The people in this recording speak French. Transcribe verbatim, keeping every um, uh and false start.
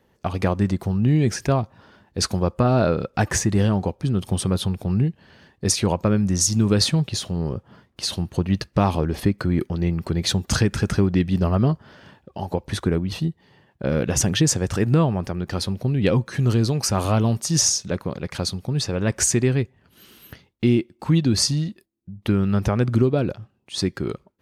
à regarder des contenus, et cetera. Est-ce qu'on va pas euh, accélérer encore plus notre consommation de contenu ? Est-ce qu'il y aura pas même des innovations qui seront, euh, qui seront produites par le fait qu'on ait une connexion très très très haut débit dans la main, encore plus que la Wi-Fi ? Euh, la cinq G, ça va être énorme en termes de création de contenu. Il n'y a aucune raison que ça ralentisse la, la création de contenu, ça va l'accélérer. Et quid aussi d'un Internet global ? Tu sais que